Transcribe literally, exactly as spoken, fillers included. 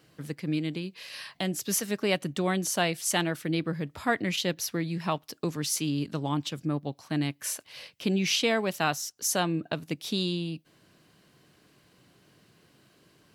of the community, and specifically at the Dornsife Center for Neighborhood Partnerships, where you helped oversee the launch of mobile clinics. Can you share with us some of the key